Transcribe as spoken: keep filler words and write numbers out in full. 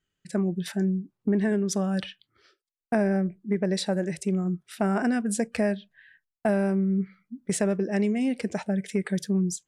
يهتموا بالفن من هن وصغار بيبلش هذا الاهتمام. فأنا بتذكر بسبب الأنمي كنت أحضر كتير كرتونز،